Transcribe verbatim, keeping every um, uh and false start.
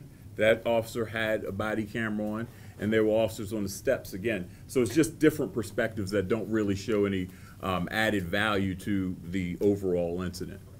That officer had a body camera on, and there were officers on the steps again. So it's just different perspectives that don't really show any um, added value to the overall incident.